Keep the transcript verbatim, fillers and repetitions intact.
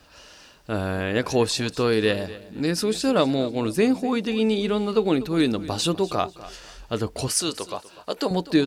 えー、公衆トイレで、そしたらもうこの全方位的にいろんなところにトイレの場所とか、あと個数とか、あとはもっと言う